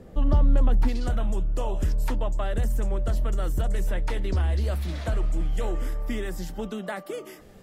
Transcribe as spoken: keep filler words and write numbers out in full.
Na mesma que nada mudou. Suba, aparece, muitas pernas abrem. Se aquele Maria, fintar o buiô. Tira esses putos daqui.